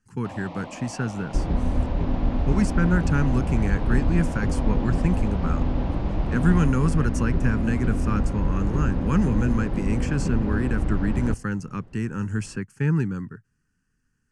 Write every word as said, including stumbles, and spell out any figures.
quote here, but she says this: "What we spend our time looking at greatly affects what we're thinking about. Everyone knows what it's like to have negative thoughts while online. One woman might be anxious and worried after reading a friend's update on her sick family member.